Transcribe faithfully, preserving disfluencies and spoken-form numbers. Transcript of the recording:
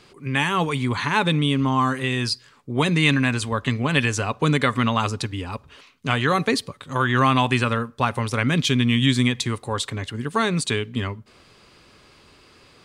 Now what you have in Myanmar is when the internet is working, when it is up, when the government allows it to be up, uh, you're on Facebook or you're on all these other platforms that I mentioned, and you're using it to, of course, connect with your friends, to, you know,